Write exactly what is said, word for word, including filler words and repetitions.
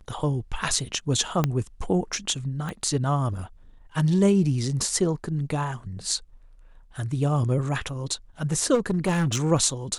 The whole passage was hung with portraits of knights in armour, and ladies in silken gowns, and the armour rattled, and the silken gowns rustled,